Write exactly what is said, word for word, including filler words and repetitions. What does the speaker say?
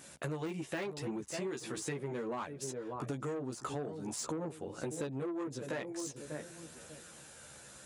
And the lady thanked him with tears for saving their lives, but the girl was cold and scornful and said no words of thanks.